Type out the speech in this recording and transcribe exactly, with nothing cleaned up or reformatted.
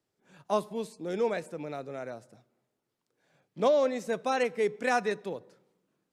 Au spus, noi nu mai stăm în adunarea asta. Nouă ni se pare că e prea de tot.